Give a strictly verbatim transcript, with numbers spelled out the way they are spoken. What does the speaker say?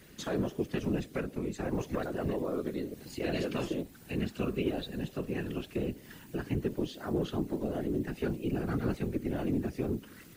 Sabemos que usted es un experto y sabemos que bastante lo que tiene. Si en, estos, en estos días, en estos días en los que la gente pues abusa un poco de la alimentación y la gran relación que tiene la alimentación